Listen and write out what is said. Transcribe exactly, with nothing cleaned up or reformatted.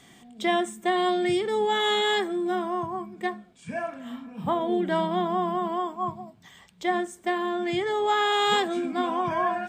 just a little while longer. Hold on, just a little while longer.